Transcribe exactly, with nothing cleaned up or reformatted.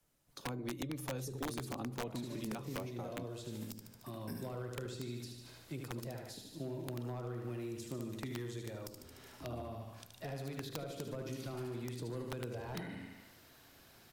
tragen wir ebenfalls große Verantwortung für die Nachbarstaaten. Lottery proceeds, income tax on, on lottery winnings from two years ago. Uh, as we discussed at budget time, we used a little bit of that.